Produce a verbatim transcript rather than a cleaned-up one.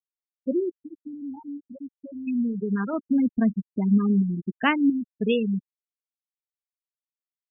Международная профессиональная музыкальная премия.